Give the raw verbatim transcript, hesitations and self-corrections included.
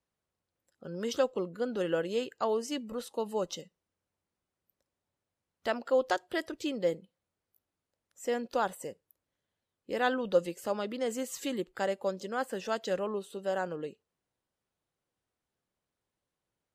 În mijlocul gândurilor ei auzi brusc o voce. Te-am căutat pretutindeni. Se întoarse. Era Ludovic, sau mai bine zis Filip, care continua să joace rolul suveranului.